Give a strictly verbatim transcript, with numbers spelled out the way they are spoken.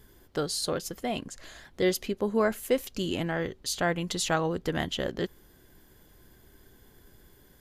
those sorts of things. There's people who are fifty and are starting to struggle with dementia. There's